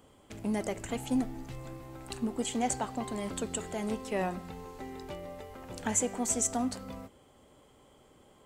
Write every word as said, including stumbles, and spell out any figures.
Une attaque très fine, beaucoup de finesse. Par contre, on a une structure tannique euh, assez consistante.